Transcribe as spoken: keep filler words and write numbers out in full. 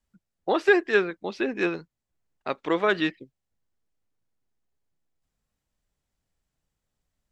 Com certeza, com certeza. Aprovadíssimo.